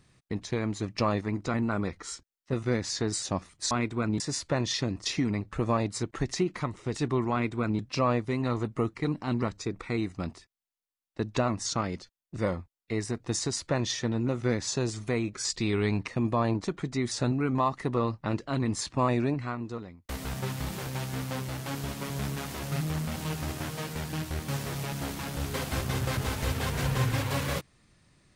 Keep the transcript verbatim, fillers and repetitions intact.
In terms of driving dynamics, the Versa's soft sideway suspension tuning provides a pretty comfortable ride when you're driving over broken and rutted pavement. The downside, though, is that the suspension and the Versa's vague steering combine to produce unremarkable and uninspiring handling.